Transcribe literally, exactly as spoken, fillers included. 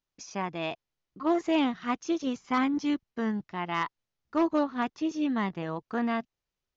車でごぜんはちじさんじゅっぷんからごごはちじまで行った